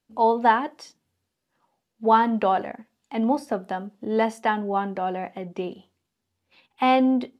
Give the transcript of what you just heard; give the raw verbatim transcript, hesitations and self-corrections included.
All that, one dollar, and most of them less than one dollar a day. And